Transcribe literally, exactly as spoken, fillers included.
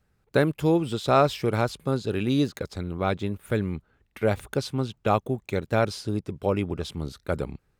تٔمۍ تھوٚو زٕساس شُراہَس منٛز ریلیز گژھَن واجٮ۪ن فلم ٹریفکس منٛز ڈاکو کردار سۭتۍ بالی ووڈَس منٛز قدم۔